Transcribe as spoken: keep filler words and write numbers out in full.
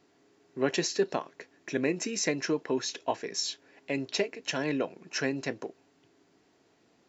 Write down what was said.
Rochester Park, Clementi Central Post Office and Chek Chai Long Chuen Temple